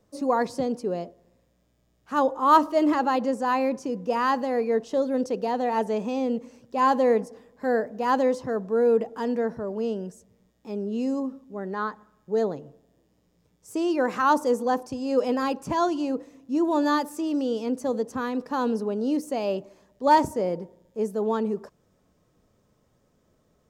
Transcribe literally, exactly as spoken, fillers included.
who are sent to it. How often have I desired to gather your children together as a hen gathers her, gathers her brood under her wings, and you were not willing. See, your house is left to you, and I tell you, you will not see me until the time comes when you say, blessed is the one who comes